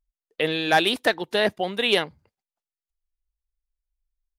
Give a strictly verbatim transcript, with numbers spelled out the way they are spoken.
en la lista que ustedes pondrían,